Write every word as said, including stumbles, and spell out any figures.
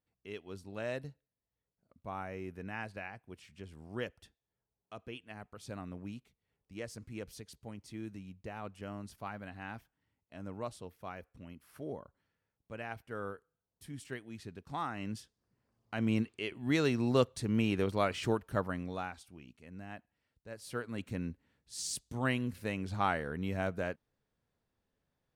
It was led by the NASDAQ, which just ripped up eight point five percent on the week. The S and P up six point two, the Dow Jones five point five, and the Russell five point four. But after two straight weeks of declines, I mean, it really looked to me, there was a lot of short covering last week, and that that certainly can spring things higher. And you have that